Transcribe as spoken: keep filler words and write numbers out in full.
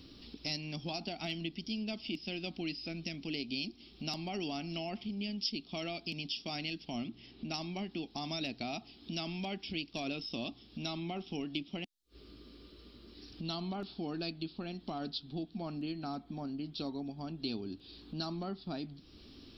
And what are, I am repeating the features of Purishan temple again. Number one, North Indian Shikhara in its final form. Number two, Amalaka. Number three, Colosseum. Number four, different. Number four, like different parts, Bhuk Mandir, Nath Mandir, Jagamohan, Deul. Number five,